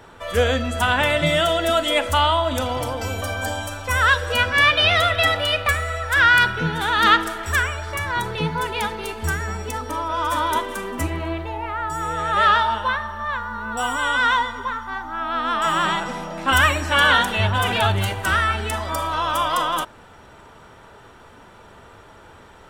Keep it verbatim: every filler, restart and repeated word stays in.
人才流流的好友，张家溜溜的大哥，看上溜溜的他哟，月亮弯弯弯，看上溜溜的他哟。